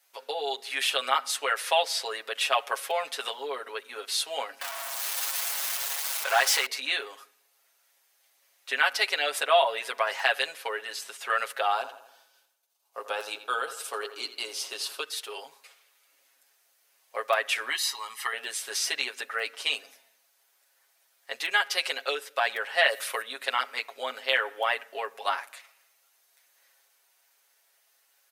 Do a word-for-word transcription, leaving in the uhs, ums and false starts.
Of old, you shall not swear falsely, but shall perform to the Lord what you have sworn. But I say to you, do not take an oath at all, either by heaven, for it is the throne of God, or by the earth, for it is his footstool, or by Jerusalem, for it is the city of the great king. And do not take an oath by your head, for you cannot make one hair white or black.